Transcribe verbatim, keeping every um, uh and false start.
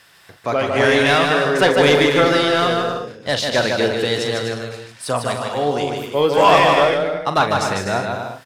Bucket like, hair, you know? It's like wavy curly, you know? Yeah, she's got a good face and everything. So I'm like, holy fuck. I'm not gonna say that.